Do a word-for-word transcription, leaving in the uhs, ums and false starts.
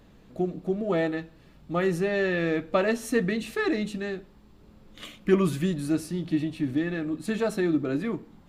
como, como é, né? Mas é, parece ser bem diferente, né? Pelos vídeos assim que a gente vê, né? No- Você já saiu do Brasil?